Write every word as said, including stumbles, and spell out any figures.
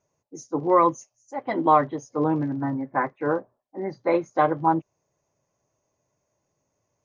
is the world's second largest aluminum manufacturer and is based out of Montreal.